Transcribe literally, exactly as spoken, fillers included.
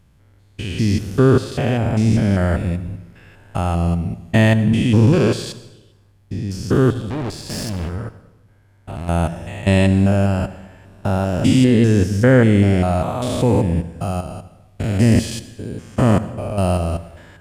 She first sang American, um, and he was his first singer, uh, and uh, uh, he is very uh, outspoken uh, against uh, uh,